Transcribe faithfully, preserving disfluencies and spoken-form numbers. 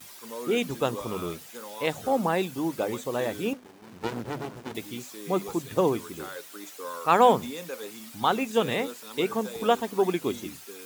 এই দোকানখনলৈ এশ মাইল দূৰ গাড়ী চলাই আহি বন্ধু দেখি মই ক্ষুব্ধ হৈছিলোঁ, কাৰণ মালিকজনে এইখন খোলা থাকিব বুলি কৈছিল।